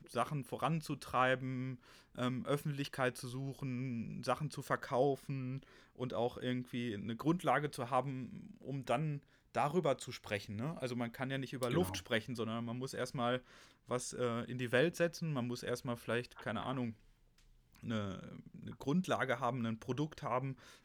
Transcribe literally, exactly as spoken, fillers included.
Sachen voranzutreiben, ähm, Öffentlichkeit zu suchen, Sachen zu verkaufen und auch irgendwie eine Grundlage zu haben, um dann darüber zu sprechen. Ne? Also man kann ja nicht über genau. Luft sprechen, sondern man muss erstmal was äh, in die Welt setzen, man muss erstmal vielleicht, keine Ahnung, eine, eine Grundlage haben, ein Produkt haben,